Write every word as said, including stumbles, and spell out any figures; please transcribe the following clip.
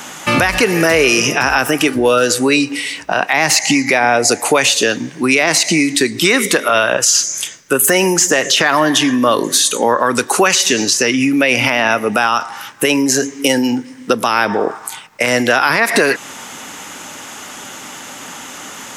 Back in May, I think it was, we uh, asked you guys a question. We asked you to give to us the things that challenge you most, or, or the questions that you may have about things in the Bible. And uh, I have to